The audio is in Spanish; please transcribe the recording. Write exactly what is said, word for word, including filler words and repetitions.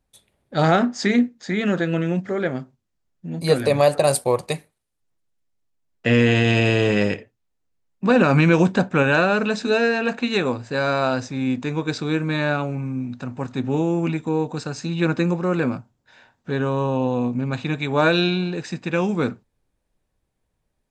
Ajá, sí, sí, no tengo ningún problema. Ningún Y el tema problema. del transporte. Eh, bueno, a mí me gusta explorar las ciudades a las que llego. O sea, si tengo que subirme a un transporte público, cosas así, yo no tengo problema. Pero me imagino que igual existirá Uber.